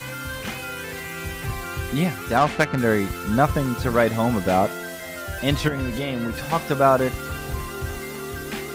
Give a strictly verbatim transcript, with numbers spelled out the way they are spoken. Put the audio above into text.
Yeah, Dallas secondary, nothing to write home about. Entering the game, we talked about it